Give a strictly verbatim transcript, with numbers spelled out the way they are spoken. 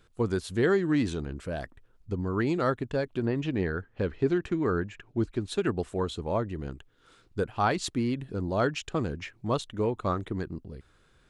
For this very reason, in fact, the marine architect and engineer have hitherto urged, with considerable force of argument, that high speed and large tonnage must go concomitantly.